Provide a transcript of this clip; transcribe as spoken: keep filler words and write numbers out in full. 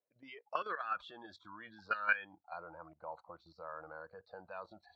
The other option is to redesign, I don't know how many golf courses there are in America, ten thousand,